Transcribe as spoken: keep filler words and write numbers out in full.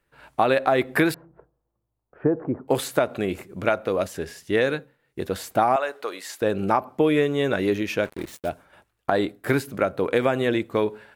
ale aj krst všetkých ostatných bratov a sestier, je to stále to isté napojenie na Ježiša Krista. Aj krst bratov evanjelikov